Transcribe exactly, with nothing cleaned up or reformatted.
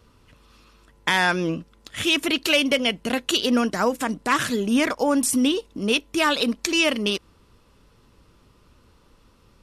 Um, gee vir die klein dinge drukkie en onthou, vandag leer ons nie net tel en kleur nie.